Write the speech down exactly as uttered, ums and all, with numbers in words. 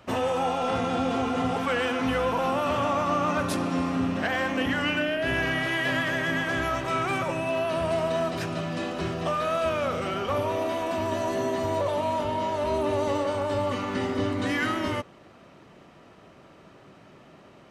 Open your heart and you'll never walk alone. You